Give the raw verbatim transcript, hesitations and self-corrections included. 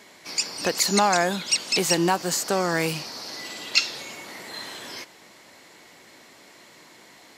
But tomorrow is another story.